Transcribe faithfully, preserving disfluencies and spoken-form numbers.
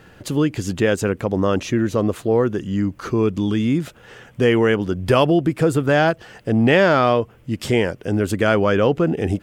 because the Jazz had a couple non-shooters on the floor that you could leave. They were able to double because of that, and now you can't. And there's a guy wide open, and he